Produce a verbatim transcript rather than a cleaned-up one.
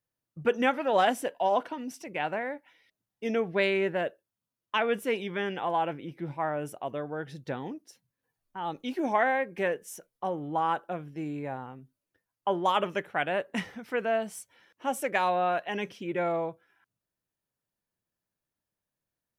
but nevertheless, it all comes together in a way that I would say even a lot of Ikuhara's other works don't. Um, Ikuhara gets a lot of the um, a lot of the credit for this. Hasegawa and Aikido